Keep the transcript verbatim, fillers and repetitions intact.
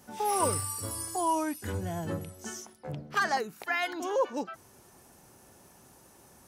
Four. Four clouds. Hello, friend. Oh.